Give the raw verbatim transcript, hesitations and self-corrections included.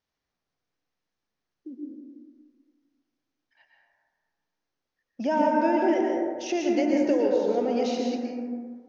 Hı hı. Ya, böyle, şöyle, deniz de olsun ama yeşillik